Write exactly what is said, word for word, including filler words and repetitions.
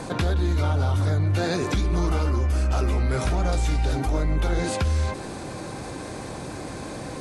Que diga la gente, ignóralo, a lo mejor así te encuentres.